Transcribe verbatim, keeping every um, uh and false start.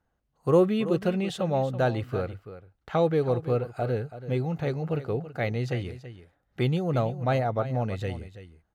रबी बोथोरनि समाव दालिफोर, थाव बेगरफोर आरो मैगं-थाइगंफोरखौ गायनाय जायो, बेनि उनाव माइ आबाद मावनाय जायो।